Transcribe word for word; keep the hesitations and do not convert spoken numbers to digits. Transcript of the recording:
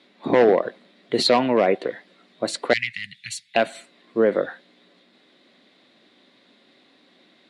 Howard, the songwriter, was credited as F. River.